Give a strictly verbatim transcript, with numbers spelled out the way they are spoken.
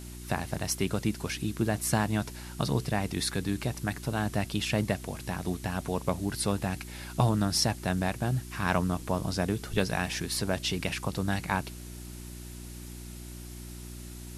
Felfedezték a titkos épületszárnyat, az ott rejtőzködőket megtalálták és egy deportáló táborba hurcolták, ahonnan szeptemberben, három nappal azelőtt, hogy az első szövetséges katonák át